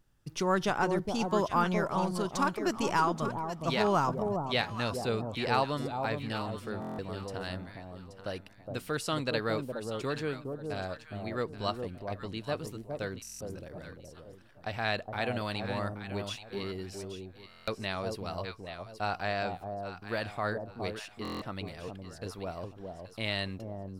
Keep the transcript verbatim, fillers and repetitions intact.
Georgia, other people on your own. So talk about the album, the whole album. Yeah, no, so the album I've known for a long time. Like, the first song that I wrote, Georgia, uh, when we wrote Bluffing, I believe that was the third song that I wrote. I had I Don't Know Anymore, which is out now as well. Uh, I have Red Heart, which is coming out as well. And